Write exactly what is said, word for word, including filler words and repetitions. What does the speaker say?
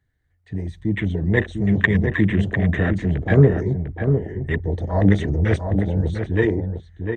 Today's futures are mixed when looking at the futures contracts independently. April to August are the best performers today.